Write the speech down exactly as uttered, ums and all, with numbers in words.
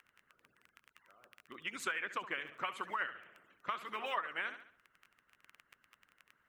You can say it, it's okay. Comes from where? Comes from the Lord, amen?